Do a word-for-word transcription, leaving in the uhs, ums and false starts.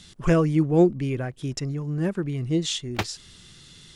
Well, you won't be, Rakit, and you'll never be in his shoes.